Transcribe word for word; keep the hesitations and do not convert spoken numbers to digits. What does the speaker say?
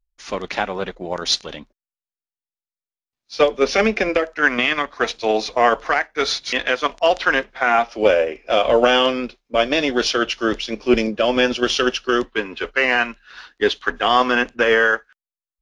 photocatalytic water splitting. So the semiconductor nanocrystals are practiced as an alternate pathway uh, around by many research groups, including Domen's research group in Japan is predominant there.